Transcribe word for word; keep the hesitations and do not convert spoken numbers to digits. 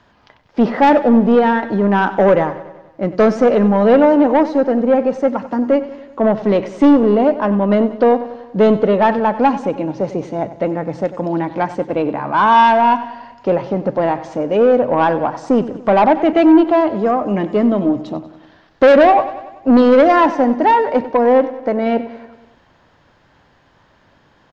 Fijar un día y una hora. Entonces el modelo de negocio tendría que ser bastante como flexible al momento de entregar la clase, que no sé si se, tenga que ser como una clase pregrabada, que la gente pueda acceder o algo así. Por la parte técnica yo no entiendo mucho, pero mi idea central es poder tener